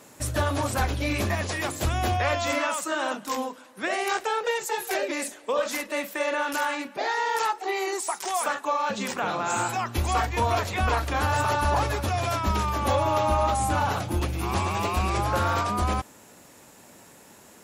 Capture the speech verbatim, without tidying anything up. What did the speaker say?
Estamos aqui, é dia santo, é dia santo. Venha também ser feliz. Hoje tem feira na Imperatriz. Sacode, sacode pra lá, sacode, sacode pra, pra cá, sacode pra lá. Moça bonita.